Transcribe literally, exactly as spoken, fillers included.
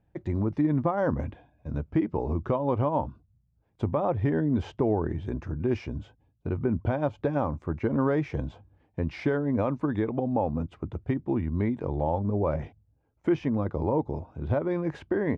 connecting with the environment and the people who call it home. It's about hearing the stories and traditions that have been passed down for generations and sharing unforgettable moments with the people you meet along the way. Fishing like a local is having an experience